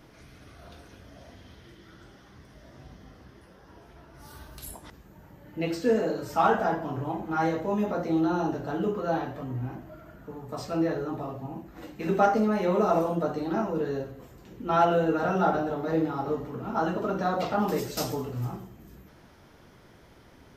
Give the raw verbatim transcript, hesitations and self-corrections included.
Next salt add பண்ணுறோம். நான் எப்போவுமே பார்த்தீங்கன்னா அந்த கல்லுப்பு தான் ஆட் பண்ணுவேன். இப்போ ஃபஸ்ட்லேருந்தே அதுதான் பழக்கம். இது பார்த்தீங்கன்னா எவ்வளோ அளவுன்னு பார்த்தீங்கன்னா ஒரு நாலு விரல் அடங்குற மாதிரி நான் அளவு போடுவேன். அதுக்கப்புறம் தேவைப்பட்டால் நம்ம எக்ஸ்ட்ரா போட்டுக்கலாம்.